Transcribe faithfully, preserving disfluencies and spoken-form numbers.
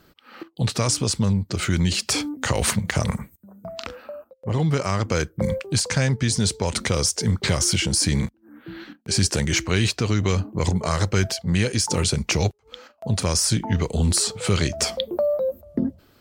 und das, was man dafür nicht kaufen kann. Warum wir arbeiten, ist kein Business-Podcast im klassischen Sinn. Es ist ein Gespräch darüber, warum Arbeit mehr ist als ein Job und was sie über uns verrät.